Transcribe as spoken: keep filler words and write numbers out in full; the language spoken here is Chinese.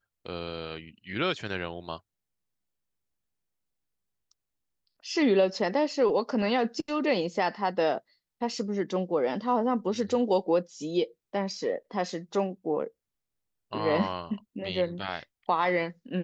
呃，娱娱乐圈的人物吗？是娱乐圈，但是我可能要纠正一下他的，他是不是中国人？他好像不是嗯，中国国籍，但是他是中国人，啊，那种明白。华人。